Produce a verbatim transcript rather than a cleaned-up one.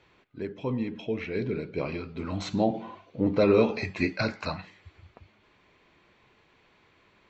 Les premiers projets de la période de lancement ont alors été atteints.